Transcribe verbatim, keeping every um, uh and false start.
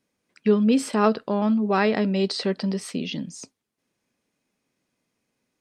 You'll miss out on why I made certain decisions.